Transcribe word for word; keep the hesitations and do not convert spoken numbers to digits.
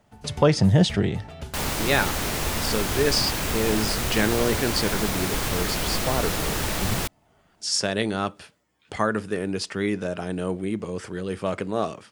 its place in history. Yeah, so this is generally considered to be the first spotter board. Mm-hmm. Setting up part of the industry that I know we both really fucking love.